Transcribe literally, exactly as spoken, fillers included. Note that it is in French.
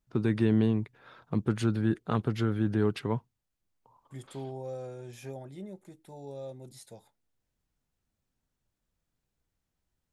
Un peu de gaming, un peu de jeux de vi- un peu de jeux vidéo, tu vois. Plutôt euh, jeu en ligne ou plutôt euh, mode histoire?